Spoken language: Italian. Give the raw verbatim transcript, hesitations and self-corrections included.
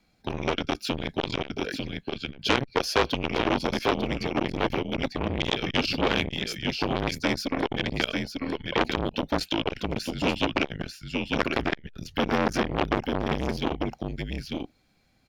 con la redazione di cose, la redazione di cose, già in passato non l'avevo stati favoriti, i favoriti non mia, Joshua e mia, Joshua e stessero l'americano, l'americano, molto questo prestigioso premio, prestigioso premio, svedese, ma per condiviso, per condiviso